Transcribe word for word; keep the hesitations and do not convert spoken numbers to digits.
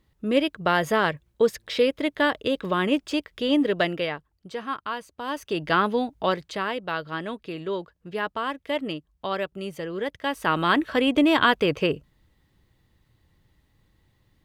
मिरिक बाजार उस क्षेत्र का एक वाणिज्यिक केंद्र बन गया जहाँ आसपास के गाँवों और चाय बागानों के लोग व्यापार करने और अपनी ज़रूरत का सामान खरीदने आते थे।